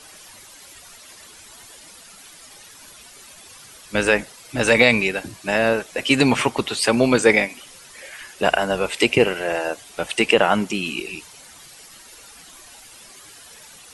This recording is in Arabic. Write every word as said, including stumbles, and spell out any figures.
مزاج مزاجنجي ده ده اكيد المفروض كنتوا تسموه مزاجنجي. لا انا بفتكر، بفتكر عندي